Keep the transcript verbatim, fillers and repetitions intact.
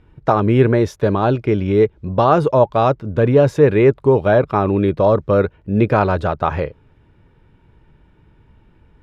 تعمیر میں استعمال کے لیے بعض اوقات دریا سے ریت کو غیر قانونی طور پر نکالا جاتا ہے۔